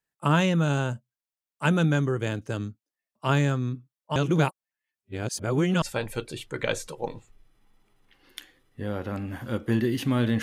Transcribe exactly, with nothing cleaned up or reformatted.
I am a, I'm a member of Anthem. I am, yes, zweiundvierzig Begeisterung. Ja, dann äh, bilde ich mal den